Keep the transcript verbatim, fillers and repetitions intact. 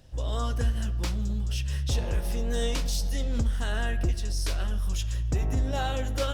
Badeler bomboş, şerefine içtim her gece sarhoş. Dediler da